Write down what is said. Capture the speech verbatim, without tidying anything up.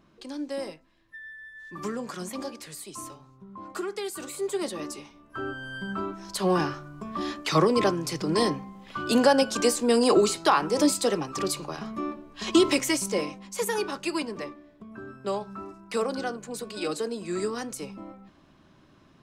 긴 한데 물론 그런 생각이 들 수 있어. 그럴 때일수록 신중해져야지. 정호야, 결혼이라는 제도는 인간의 기대 수명이 오십도 안 되던 시절에 만들어진 거야. 이 백 세 시대에 세상이 바뀌고 있는데 너 결혼이라는 풍속이 여전히 유효한지